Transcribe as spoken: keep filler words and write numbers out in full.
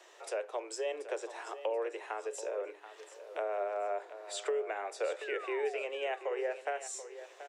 uh, comes in because it ha already has its own uh, screw mount. So if you're, if you're using an E F or E F S,